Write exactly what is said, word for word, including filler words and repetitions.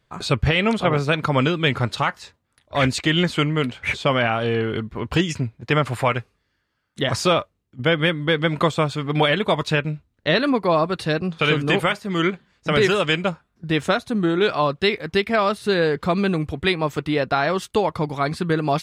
Så Panums repræsentant kommer ned med en kontrakt og en skillende sølvmønt, som er øh, prisen, det man får for det. Ja. Og så, hvem, hvem, hvem går så? så? Må alle gå op og tage den? Alle må gå op og tage den. Så det, så det er første mølle, så man det, sidder og venter? Det er første mølle, og det, det kan også øh, komme med nogle problemer, fordi at der er jo stor konkurrence mellem os